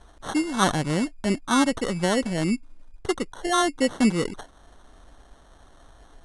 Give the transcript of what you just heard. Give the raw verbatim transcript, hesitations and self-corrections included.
who, however, in order to avoid him, took a slight different route.